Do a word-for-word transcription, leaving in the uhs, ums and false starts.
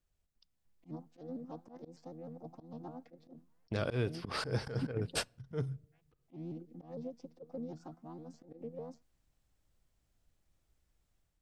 Yok canım, hatta Instagram o konuda daha kötü. Ya evet. bu- Evet. Yani bence TikTok'un yasaklanma sebebi biraz